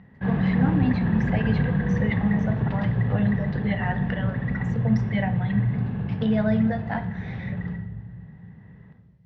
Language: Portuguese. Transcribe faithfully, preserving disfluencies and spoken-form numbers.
Quando finalmente consegue, tipo, as pessoas começam a falar que o Paulinho tá tudo errado pra ela se considerar mãe. E ela ainda tá